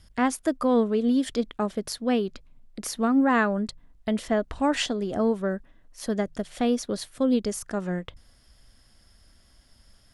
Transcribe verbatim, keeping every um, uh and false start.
As the gull relieved it of its weight, it swung round and fell partially over, so that the face was fully discovered.